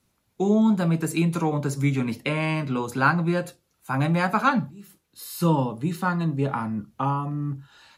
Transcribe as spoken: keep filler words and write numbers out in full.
Und damit das Intro und das Video nicht endlos lang wird, fangen wir einfach an. So, wie fangen wir an? Ähm,